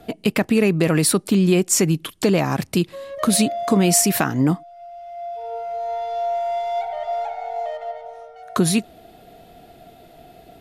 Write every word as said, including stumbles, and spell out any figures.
e capirebbero le sottigliezze di tutte le arti, così come essi fanno. Così